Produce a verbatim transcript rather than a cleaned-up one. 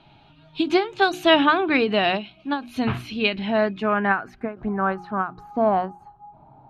He didn't feel so hungry, though, not since he had heard drawn-out scraping noise from upstairs.